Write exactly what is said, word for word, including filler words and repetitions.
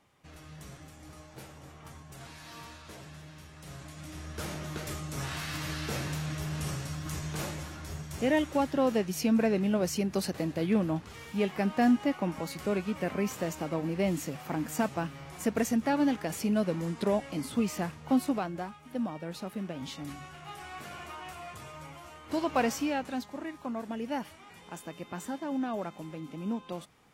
Era el cuatro de diciembre de mil novecientos setenta y uno y el cantante, compositor y guitarrista estadounidense Frank Zappa se presentaba en el casino de Montreux, en Suiza, con su banda The Mothers of Invention. Todo parecía transcurrir con normalidad, hasta que pasada una hora con veinte minutos,